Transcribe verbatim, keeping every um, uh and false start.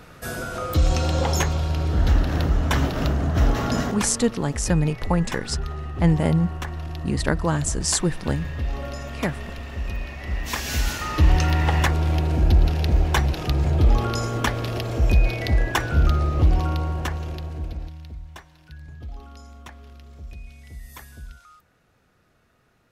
We stood like so many pointers, and then used our glasses swiftly, carefully.